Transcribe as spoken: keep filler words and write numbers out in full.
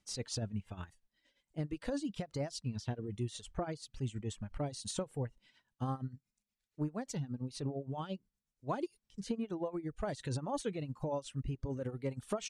six seventy-five. And because he kept asking us how to reduce his price, please reduce my price, and so forth, um, we went to him and we said, well, why why do you continue to lower your price? Because I'm also getting calls from people that are getting frustrated